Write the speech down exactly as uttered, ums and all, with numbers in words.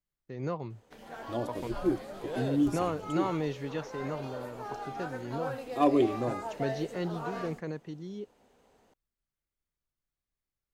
C'est énorme. Non, c'est pas beaucoup. Non, non, mais je veux dire, c'est énorme, la, la part totale, elle est énorme. Ah oui, énorme. Tu m'as dit un lit deux d'un canapé lit.